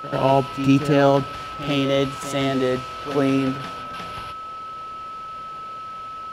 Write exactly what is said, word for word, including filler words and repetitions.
They're all detailed, painted, sanded, cleaned.